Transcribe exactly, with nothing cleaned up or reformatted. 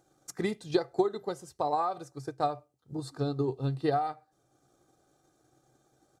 escrito de acordo com essas palavras que você está buscando ranquear.